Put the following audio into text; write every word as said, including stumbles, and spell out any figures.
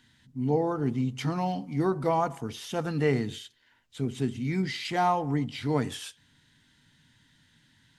Lord, or the eternal, your God, for seven days. So it says, you shall rejoice.